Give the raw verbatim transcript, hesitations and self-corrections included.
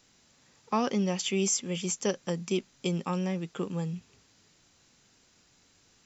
all industries registered A dip in online recruitment